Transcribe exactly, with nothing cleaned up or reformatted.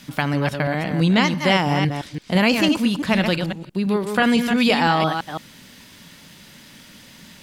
friendly with her. And we met then. And then I think we kind of like, we were friendly through Yael.